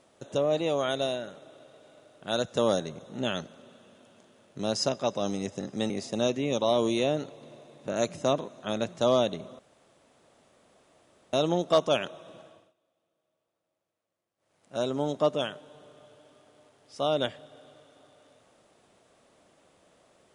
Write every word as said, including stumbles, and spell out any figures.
التوالي أو على على التوالي. نعم، ما سقط من من إسناده راويان فأكثر على التوالي. المنقطع المنقطع صالح